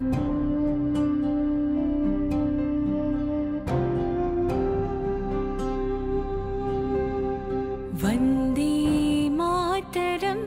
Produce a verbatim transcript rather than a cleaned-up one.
Vande Mataram.